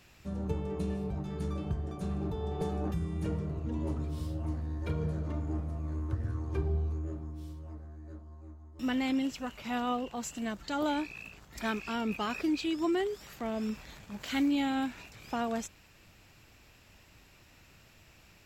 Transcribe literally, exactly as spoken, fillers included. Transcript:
My name is Raquel Austin Abdullah. Um, I'm a Barkindji woman from Kenya, far west.